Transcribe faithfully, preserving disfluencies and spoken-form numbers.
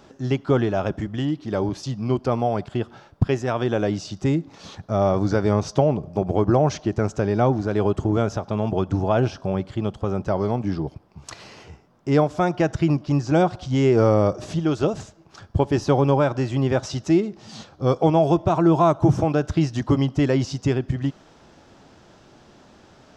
L'école et la République. Il a aussi notamment écrit « Préserver la laïcité ». Euh, vous avez un stand d'ombre blanche qui est installé là où vous allez retrouver un certain nombre d'ouvrages qu'ont écrit nos trois intervenants du jour. Et enfin, Catherine Kinzler, qui est euh, philosophe, professeure honoraire des universités. Euh, on en reparlera, cofondatrice du comité Laïcité République.